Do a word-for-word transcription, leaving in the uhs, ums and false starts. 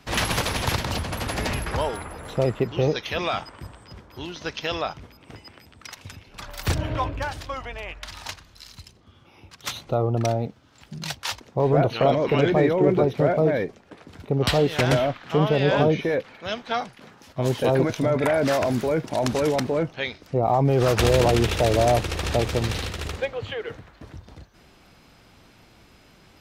Whoa. Take it, Who's Pitch. the killer? Who's the killer? You've got gas moving in. Stoner, mate. Over in the front. No, give me place, give me place, give me place. Give me place, yeah. Oh, yeah. yeah. Oh, shit. Let him come. They're coming from over there, no, on blue, on blue, on blue. Ping. Yeah, I'll move over here while you stay there. Take them. Single shooter.